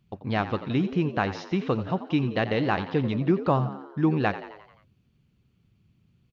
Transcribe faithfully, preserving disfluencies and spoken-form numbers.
Một nhà vật lý thiên tài Stephen Hawking đã để lại cho những đứa con, luôn lạc